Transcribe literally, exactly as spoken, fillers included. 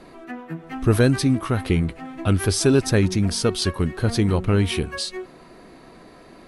preventing cracking and facilitating subsequent cutting operations.